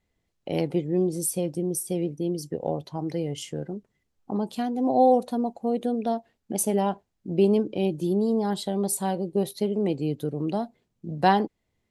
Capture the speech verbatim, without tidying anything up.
E, birbirimizi sevdiğimiz, sevildiğimiz bir ortamda yaşıyorum. Ama kendimi o ortama koyduğumda mesela benim e, dini inançlarıma saygı gösterilmediği durumda ben